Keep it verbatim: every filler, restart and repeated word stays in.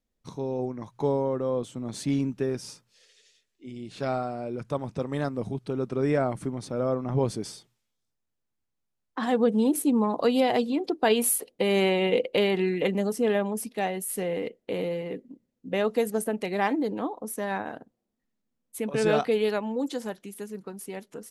bajo, unos coros, unos sintes y ya lo estamos terminando. Justo el otro día fuimos a grabar unas voces. Ay, buenísimo. Oye, allí en tu país eh, el, el negocio de la música es, eh, eh, veo que es bastante grande, ¿no? O sea, O siempre veo sea, que llegan muchos artistas en conciertos.